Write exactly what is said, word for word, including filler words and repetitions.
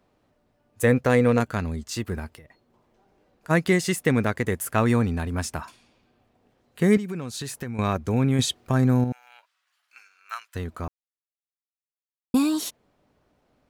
全体の中の一部だけ、会計システムだけで使うようになりました。経理部のシステムは導入失敗の、なんていうか。